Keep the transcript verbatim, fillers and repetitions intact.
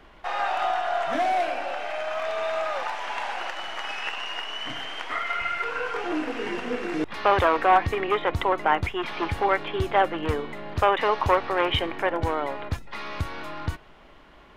Photography music toured by P C four T W, Photo Corporation for the World.